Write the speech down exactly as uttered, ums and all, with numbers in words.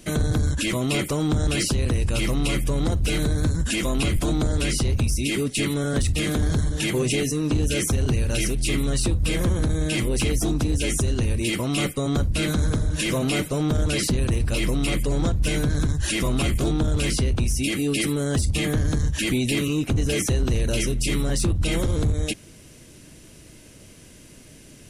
Toma, toma na xereca, toma, toma, tã. Toma, toma na xereca, e se eu te machucar, hojezinho desacelera se eu te machucar. Hojezinho desacelera e toma, toma, tã. Toma, toma na xereca, toma, toma, tã. Toma, toma na xereca, e se eu te machucar, pezinho que desacelera se eu te machucar.